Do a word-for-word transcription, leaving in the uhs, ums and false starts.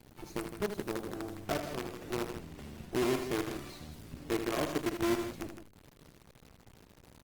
the same principle and excellent with relief statements. They can also be used to